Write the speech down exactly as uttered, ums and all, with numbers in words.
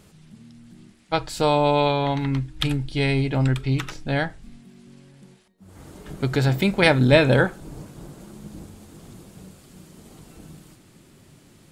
Got some pink jade on repeat there. Because I think we have leather.